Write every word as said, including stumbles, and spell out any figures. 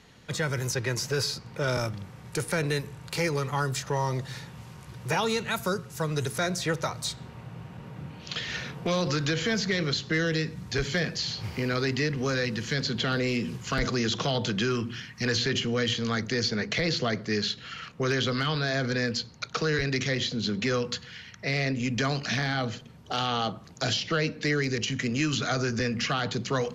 Much evidence against this uh, defendant, Kaitlin Armstrong. Valiant effort from the defense. Your thoughts? Well, the defense gave a spirited defense. You know, they did what a defense attorney, frankly, is called to do in a situation like this, in a case like this, where there's a mountain of evidence, clear indications of guilt, and you don't have uh, a straight theory that you can use other than try to throw